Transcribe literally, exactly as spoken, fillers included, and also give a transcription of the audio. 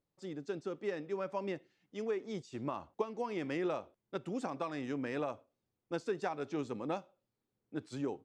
自己的政策变，另外一方面因为疫情嘛，观光也没了，那赌场当然也就没了，那剩下的就是什么呢？那只有